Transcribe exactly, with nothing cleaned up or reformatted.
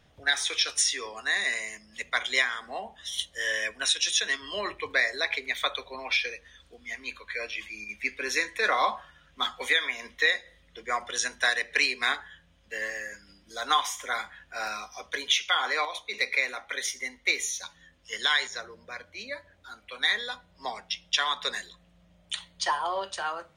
un'associazione, ne parliamo, eh, un'associazione molto bella che mi ha fatto conoscere un mio amico che oggi vi, vi presenterò, ma ovviamente dobbiamo presentare prima eh, la nostra eh, principale ospite, che è la presidentessa dell'AISA Lombardia, Antonella Moggi. Ciao Antonella. Ciao, ciao.